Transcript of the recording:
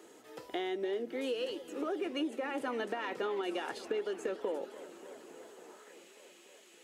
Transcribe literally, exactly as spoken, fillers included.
And then create. Look at these guys on the back. Oh my gosh, they look so cool.